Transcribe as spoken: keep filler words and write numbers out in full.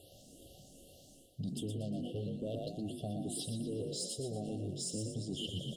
Naturally, going back, we find the finger still lying in the same position.